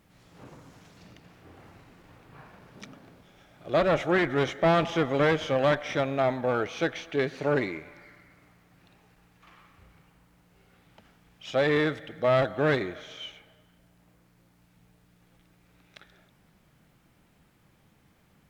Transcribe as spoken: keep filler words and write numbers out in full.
Let us read responsively selection number sixty-three. Saved by grace.